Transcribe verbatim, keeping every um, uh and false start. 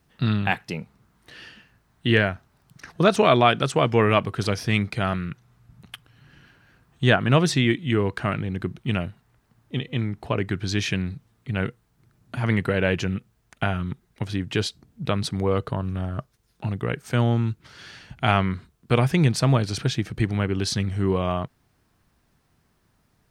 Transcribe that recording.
mm. acting. Yeah. Well, that's what I like. That's why I brought it up, because I think, um, yeah, I mean, obviously you, you're currently in a good, you know, in in quite a good position, you know, having a great agent. Um, obviously you've just done some work on uh, on a great film. Um, but I think in some ways, especially for people maybe listening who are